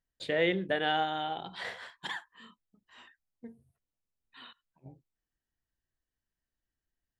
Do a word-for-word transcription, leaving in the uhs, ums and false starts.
شايل ده انا.